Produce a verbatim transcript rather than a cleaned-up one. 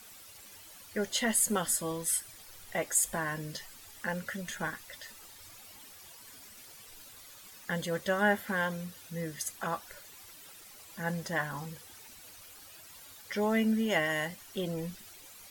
Your chest muscles expand and contract, and your diaphragm moves up and down, drawing the air in